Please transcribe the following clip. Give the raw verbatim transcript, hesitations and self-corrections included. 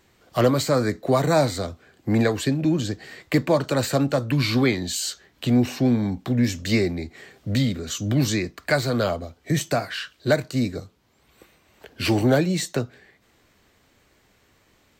a l'ambassada de Quarasa, mil nou-cents dotze, que porta la santat dos joents que non son pudus biene, Vives, Buzet, Casanova, Eustache, l'Artiga. Giornalista